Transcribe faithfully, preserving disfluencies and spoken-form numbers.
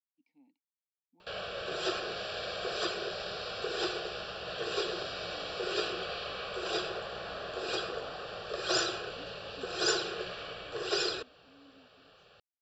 he could.